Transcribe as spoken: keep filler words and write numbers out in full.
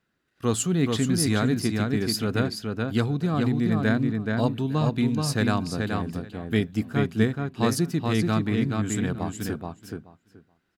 Resul-i Ekrem'i ziyaret ettikleri sırada, sırada Yahudi alimlerinden Abdullah bin Selam da geldi ve dikkatle Hazreti Peygamber'in yüzüne baktı.